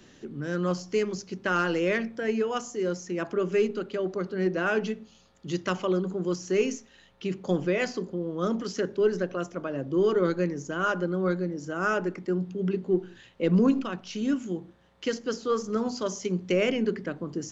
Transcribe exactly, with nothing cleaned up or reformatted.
né? Nós temos que estar alerta, e eu assim, assim, aproveito aqui a oportunidade de estar falando com vocês, que conversam com amplos setores da classe trabalhadora, organizada, não organizada, que tem um público é, muito ativo, que as pessoas não só se interem do que está acontecendo,